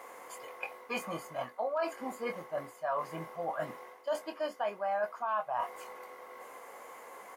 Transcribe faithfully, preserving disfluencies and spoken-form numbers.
Businessmen always considered themselves important just because they wear a cravat.